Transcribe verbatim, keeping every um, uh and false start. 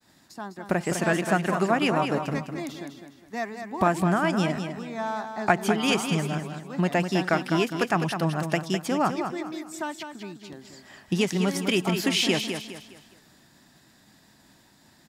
Профессор Александров говорил об этом. Познание отелеснено. Мы такие, как есть, потому что у нас такие тела. Если мы встретим существ,